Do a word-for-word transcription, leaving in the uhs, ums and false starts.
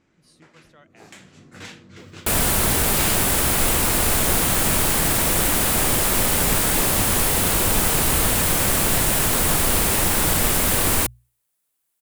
Superstar